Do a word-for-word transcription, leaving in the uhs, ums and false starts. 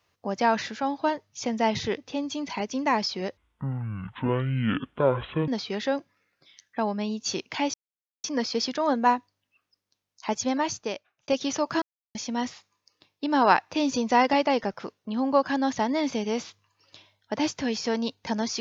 我叫石双欢，现在是天津财经大学日语专业大三的学生。让我们一起开心的学习中文吧。はじめまして、関総監と申します。今は天津在外大学日本語科のさんねん生です。私と一緒に楽し